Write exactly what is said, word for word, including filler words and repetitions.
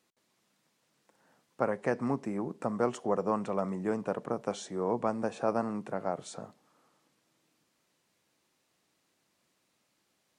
Per aquest motiu, també els guardons a la millor interpretació van deixar d'entregar-se.